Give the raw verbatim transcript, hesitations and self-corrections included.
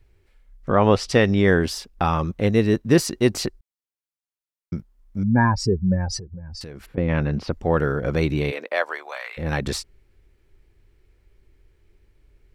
for almost ten years. Um, and it, it this it's massive, massive, massive fan and supporter of A D A in every way. And I just